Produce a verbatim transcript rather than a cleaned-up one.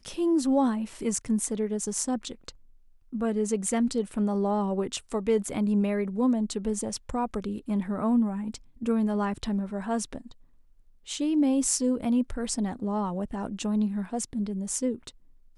king's wife is considered as a subject, but is exempted from the law which forbids any married woman to possess property in her own right during the lifetime of her husband. She may sue any person at law without joining her husband in the suit.